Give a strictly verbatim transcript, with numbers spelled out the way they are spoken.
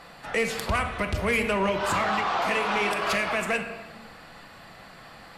is trapped between the ropes. Are you kidding me? The champ has been